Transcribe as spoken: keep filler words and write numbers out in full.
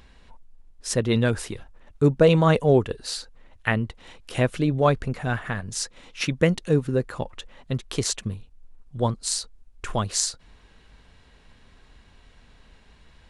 said Enothea. "Obey my orders." And, carefully wiping her hands, she bent over the cot and kissed me, once, twice.